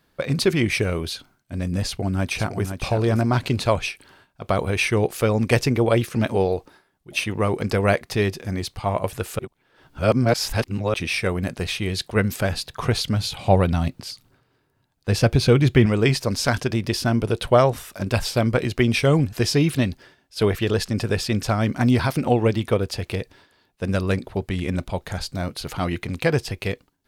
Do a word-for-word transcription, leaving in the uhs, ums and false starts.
for interview shows. And in this one, I chat with Pollyanna McIntosh about her short film, Getting Away From It All, which she wrote and directed and is part of the film. Her best is showing at this year's Grimfest Christmas Horror Nights. This episode is being released on Saturday, December the twelfth, and December is being shown this evening. So if you're listening to this in time and you haven't already got a ticket, then the link will be in the podcast notes of how you can get a ticket